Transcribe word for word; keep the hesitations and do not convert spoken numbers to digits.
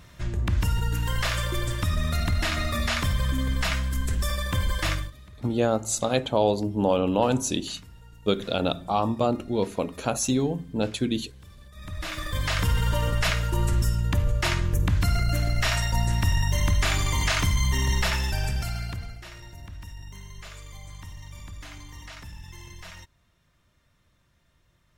Im Jahr zweitausendneunundneunzig wirkt eine Armbanduhr von Casio natürlich